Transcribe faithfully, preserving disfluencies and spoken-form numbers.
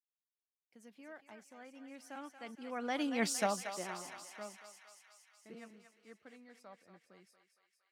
Because if you're isolating yourself, then you are letting yourself down. So, then you're, you're putting yourself in a place